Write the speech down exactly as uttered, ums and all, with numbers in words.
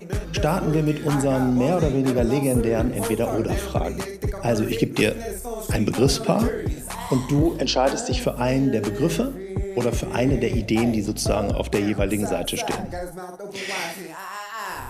Starten wir mit unseren mehr oder weniger legendären Entweder-oder-Fragen. Also ich gebe dir ein Begriffspaar und du entscheidest dich für einen der Begriffe oder für eine der Ideen, die sozusagen auf der jeweiligen Seite stehen.